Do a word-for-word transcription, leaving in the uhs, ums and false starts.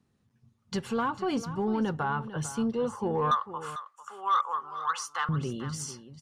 The flower is borne above a single whorl of four or more stem leaves.